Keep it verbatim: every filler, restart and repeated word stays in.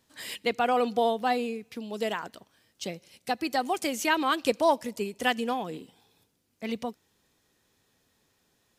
le parole un po' vai più moderato. Cioè, capite, a volte siamo anche ipocriti tra di noi. E